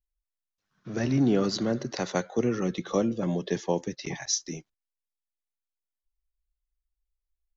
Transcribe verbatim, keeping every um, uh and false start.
ولی نیازمند تفکر رادیکال و متفاوتی هستیم.